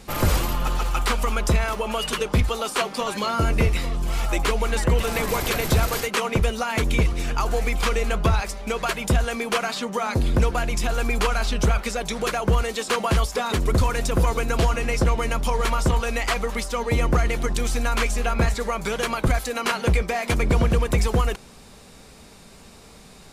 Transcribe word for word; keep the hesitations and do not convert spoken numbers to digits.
I come from a town where most of the people are so close-minded. They go into school and they work in a job, but they don't even like it. I won't be put in a box. Nobody telling me what I should rock. Nobody telling me what I should drop. Cause I do what I want and just know I don't stop. Recording till four in the morning, they snoring. I'm pouring my soul into every story. I'm writing, producing, I mix it, I master. I'm building my craft and I'm not looking back. I've been going doing things I wanna